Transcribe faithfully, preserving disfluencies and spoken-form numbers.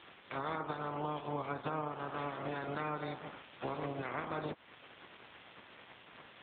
أعاذنا الله وأجارنا من النار ومن عمل